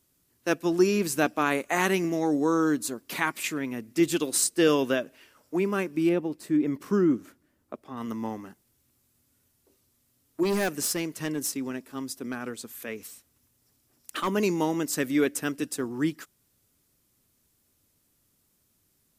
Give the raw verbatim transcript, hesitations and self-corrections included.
that believes that by adding more words or capturing a digital still that we might be able to improve upon the moment. We have the same tendency when it comes to matters of faith. How many moments have you attempted to recreate